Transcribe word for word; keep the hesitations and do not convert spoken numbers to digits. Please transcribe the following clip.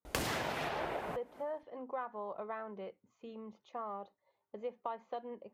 The turf and gravel around it seemed charred, as if by sudden